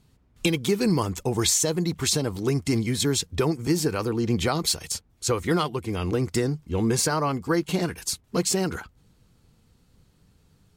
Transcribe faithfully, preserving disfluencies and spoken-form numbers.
In a given month, over seventy percent of LinkedIn users don't visit other leading job sites. So if you're not looking on LinkedIn, you'll miss out on great candidates like Sandra.